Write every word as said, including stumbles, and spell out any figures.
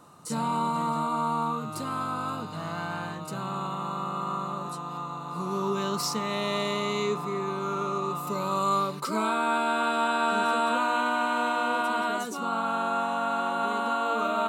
Doubt, doubt, and doubt. Who will save you from Christ?